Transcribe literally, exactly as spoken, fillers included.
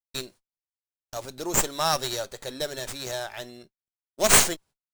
أو في الدروس الماضية وتكلمنا فيها عن وصف